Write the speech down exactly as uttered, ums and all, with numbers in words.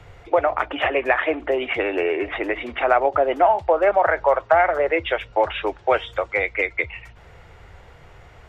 Bueno, aquí sale la gente y se, le, se les hincha la boca de no podemos recortar derechos. Por supuesto que, que, que